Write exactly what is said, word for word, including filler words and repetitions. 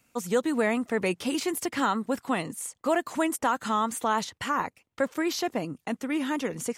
you'll be wearing for vacations to come with Quince. Go to quince.com slash pack for free shipping and three sixty